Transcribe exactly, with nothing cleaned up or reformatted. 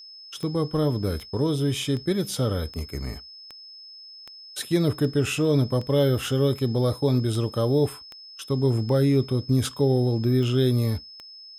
чтобы оправдать прозвище перед соратниками. Скинув капюшон и поправив широкий балахон без рукавов, чтобы в бою тот не сковывал движения,